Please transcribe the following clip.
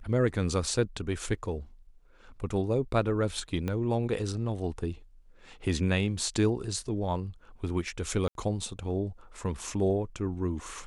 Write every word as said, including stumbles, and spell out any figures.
Americans are said to be fickle, but although Paderewski no longer is a novelty, his name still is the one with which to fill a concert hall from floor to roof.